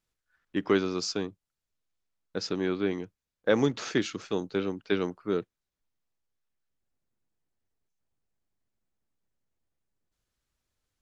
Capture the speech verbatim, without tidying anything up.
e coisas assim. Essa miudinha. É muito fixe o filme, estejam estejam que ver.